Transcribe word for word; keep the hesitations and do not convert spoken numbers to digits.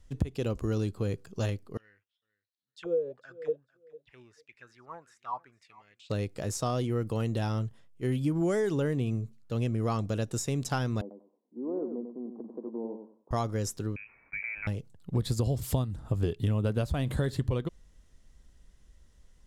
pick it up really quick, like, or to a, a good pace, because you weren't stopping too much. Like, I saw you were going down. You're, you were learning, don't get me wrong, but at the same time, like, you were making considerable progress through night. Which is the whole fun of it, you know, that that's why I encourage people, like,